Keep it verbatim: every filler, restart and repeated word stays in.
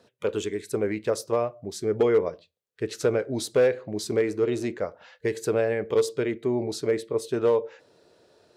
Pretože keď chceme víťazstva, musíme bojovať. Keď chceme úspech, musíme ísť do rizika. Keď chceme, neviem, prosperitu, musíme ísť proste do